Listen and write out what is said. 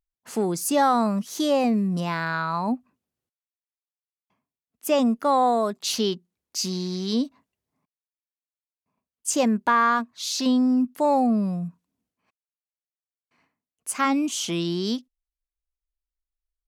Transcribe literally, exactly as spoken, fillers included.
父上獻苗，戰果七吉，千百興豐，餐食